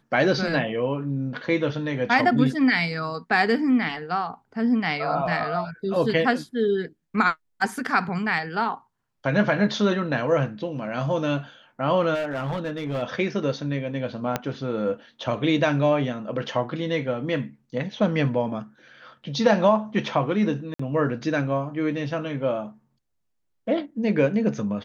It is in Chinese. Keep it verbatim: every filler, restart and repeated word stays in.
白的是奶对，油，嗯，黑的是那个巧克力。白的不是奶油，白的是奶酪，它是奶油奶酪，啊就是它，OK，是马马斯卡彭奶酪。反正反正吃的就是奶味儿很重嘛。然后呢，然后呢，然后呢，那个黑色的是那个那个什么，就是巧克力蛋糕一样的，呃，不是巧克力那个面，哎，算面包吗？就鸡蛋糕，就巧克力的那种味儿的鸡蛋糕，就有点像那个，哎，那个那个怎么